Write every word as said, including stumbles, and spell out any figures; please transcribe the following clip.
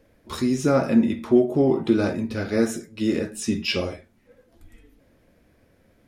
Priza en epoko de la interes-geedziĝoj.